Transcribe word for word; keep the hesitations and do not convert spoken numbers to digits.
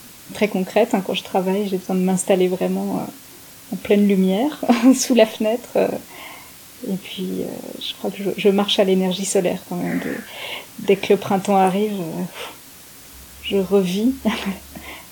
très concrète. Hein, quand je travaille, j'ai besoin de m'installer vraiment euh, en pleine lumière, sous la fenêtre. Euh, et puis, euh, je crois que je, je marche à l'énergie solaire quand même. De, dès que le printemps arrive, euh, je revis